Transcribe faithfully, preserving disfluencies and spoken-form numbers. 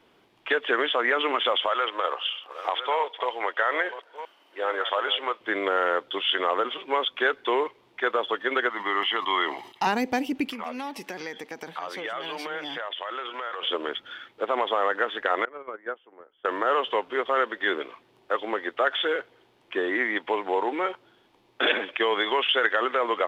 Και έτσι εμείς αδειάζουμε σε ασφαλές μέρος. Αυτό το έχουμε κάνει για να διασφαλίσουμε την, τους συναδέλφους μας και, το, και τα αυτοκίνητα και την περιουσία του Δήμου. Άρα υπάρχει επικινδυνότητα, λέτε, καταρχάς. Αδειάζουμε σε ασφαλές μέρος εμείς. Δεν θα μας αναγκάσει κανένας να αδειάσουμε σε μέρος το οποίο θα είναι επικίνδυνο. Έχουμε κοιτάξει και οι ίδιοι πώς μπορούμε και ο οδηγός ξέρει καλύτερα από τον